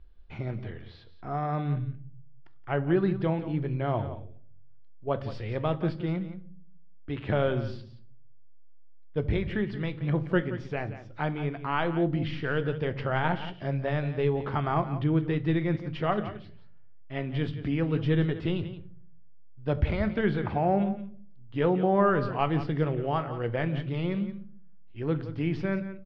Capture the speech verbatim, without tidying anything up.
Panthers. Um, I really don't even know what to say about this game because the Patriots make no friggin' sense. I mean, I will be sure that they're trash, and then they will come out and do what they did against the Chargers and just be a legitimate team. The Panthers at home, Gilmore is obviously going to want a revenge game. He looks decent.